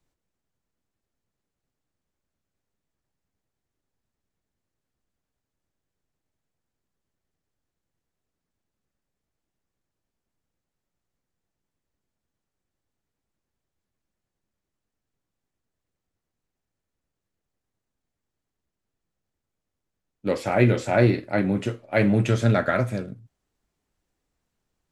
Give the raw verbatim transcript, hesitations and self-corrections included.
Los hay, los hay. Hay mucho, hay muchos en la cárcel.